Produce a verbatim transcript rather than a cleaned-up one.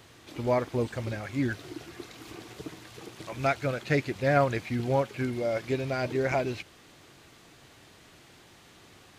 It's the water flow coming out here. I'm not going to take it down. If you want to uh, get an idea how this